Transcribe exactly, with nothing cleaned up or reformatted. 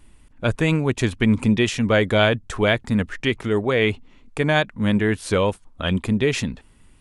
A thing which has been conditioned by God to act in a particular way cannot render itself unconditioned.